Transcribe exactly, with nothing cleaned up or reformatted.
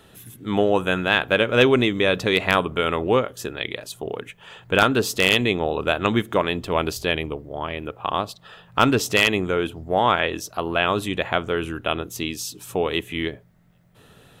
more than that. They don't, they wouldn't even be able to tell you how the burner works in their gas forge. But understanding all of that, and we've gone into understanding the why in the past, understanding those whys allows you to have those redundancies for if you